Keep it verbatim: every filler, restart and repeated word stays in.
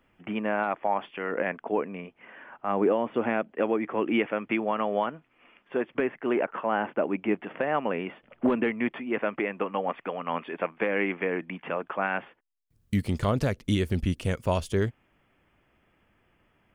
Dina, Foster, and Courtney. Uh, we also have what we call E F M P one oh one. So it's basically a class that we give to families when they're new to E F M P and don't know what's going on. So it's a very, very detailed class. You can contact E F M P Camp Foster